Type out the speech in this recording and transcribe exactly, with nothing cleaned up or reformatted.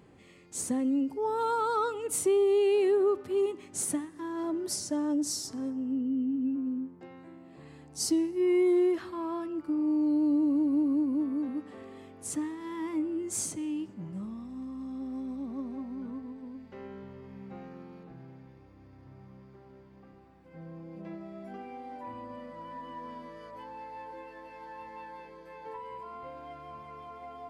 晨光照遍心相信，主看顧珍惜我。